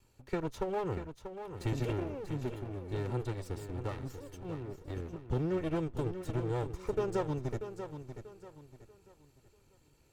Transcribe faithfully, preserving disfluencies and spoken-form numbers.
국회로 청원을 제시를 대통령에 한 적이 있었습니다. 예, 법률 이름 또 들으면 파변자분들이